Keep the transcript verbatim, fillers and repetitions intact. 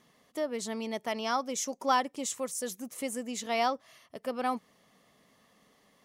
Benjamin Netanyahu deixou claro que as forças de defesa de Israel acabarão